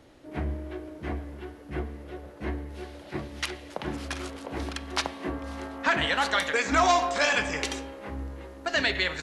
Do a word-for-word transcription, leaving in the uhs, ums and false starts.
Henry, you're not going to... There's no alternative! But they may be able to